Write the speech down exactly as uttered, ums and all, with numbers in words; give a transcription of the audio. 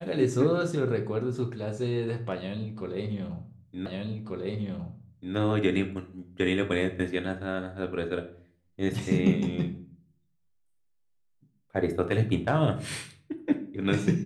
Hágale socio, recuerdo su clase de español en el colegio. No, Español en el colegio. no, yo ni, pon- yo ni le ponía atención a esa, a esa profesora. Este, Aristóteles pintaba. Yo no sé.